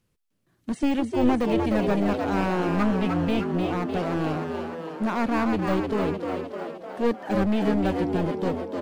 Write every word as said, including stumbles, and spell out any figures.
Masirap po madali tinaganak uh, mangbigbig ni atay uh, naaramid da ito eh. Kat aramidan natin talutok.